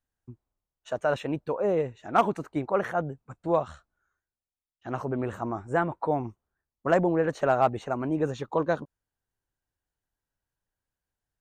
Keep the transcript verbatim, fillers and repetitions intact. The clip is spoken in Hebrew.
שהצד השני טועה, שאנחנו צודקים, כל אחד בטוח שאנחנו במלחמה. זה המקום, אולי במולדת של הרבי, של המנהיג הזה שכל כך